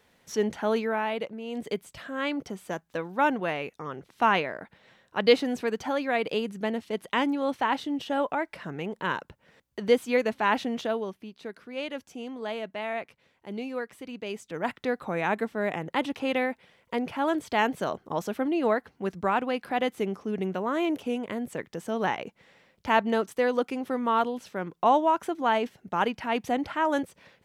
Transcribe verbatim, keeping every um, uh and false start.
Telluride means it's time to set the runway on fire. Auditions for the Telluride AIDS Benefits annual fashion show are coming up. This year, the fashion show will feature creative team Leah Barrick, a New York City-based director, choreographer, and educator, and Kellen Stansel, also from New York, with Broadway credits including The Lion King and Cirque du Soleil. Tab notes they're looking for models from all walks of life, body types, and talents